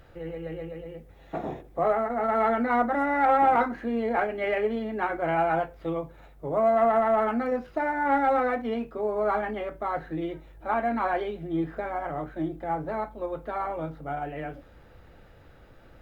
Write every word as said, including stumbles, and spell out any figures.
Până Avram și Anelina Grațu, он садику они пошли, одна из них хорошенько заплуталась в лес.